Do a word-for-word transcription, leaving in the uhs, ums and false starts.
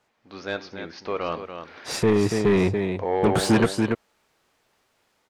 duzentos mil estourando. Sei, sei, sei. Não precisa, não precisa.